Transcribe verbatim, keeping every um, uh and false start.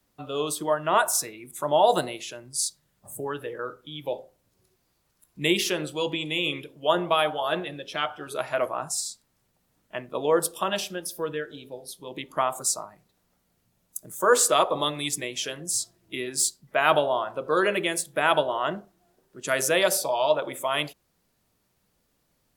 those who are not saved from all the nations for their evil. Nations will be named one by one in the chapters ahead of us, and the Lord's punishments for their evils will be prophesied. And first up among these nations is Babylon, the burden against Babylon, which Isaiah saw that we find